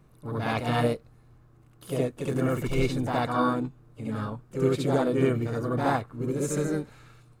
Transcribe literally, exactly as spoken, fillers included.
We're back at it. Get, get the notifications back on. You know, do what you gotta do because we're back. This isn't